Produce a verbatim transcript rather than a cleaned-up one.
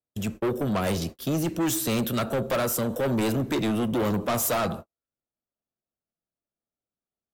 de pouco mais de quinze por cento na comparação com o mesmo período do ano passado.